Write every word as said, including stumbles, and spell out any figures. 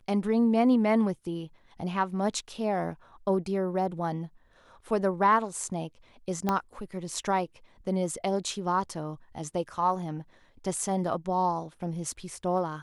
and bring many men with thee, and have much care, O dear Red One. For the rattlesnake is not quicker to strike than is El Chivato, as they call him, to send a ball from his pistola.